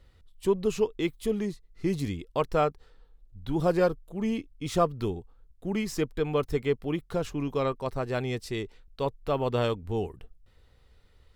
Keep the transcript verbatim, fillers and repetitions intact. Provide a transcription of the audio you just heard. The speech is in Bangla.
চোদ্দশো একচল্লিশ হিজরী অর্থাৎ দুহাজার কুড়ি ঈসাব্দ কুড়ি সেপ্টেম্বর থেকে পরীক্ষা শুরু করার কথা জানিয়েছে তত্ত্বাবধায়ক বোর্ড